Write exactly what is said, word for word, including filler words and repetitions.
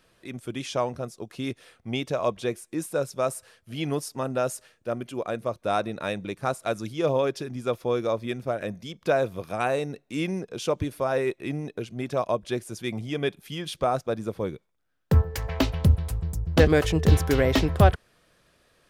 eben für dich schauen kannst, okay, Meta-Objects, ist das was? Wie nutzt man das, damit du einfach da den Einblick hast? Also hier heute in dieser Folge auf jeden Fall ein Deep Dive rein in Shopify, in Meta-Objects. Deswegen hiermit viel Spaß bei dieser Folge. Der Merchant Inspiration Podcast.